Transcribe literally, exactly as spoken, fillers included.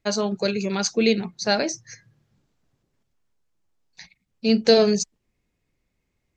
a un colegio masculino, ¿sabes? Entonces,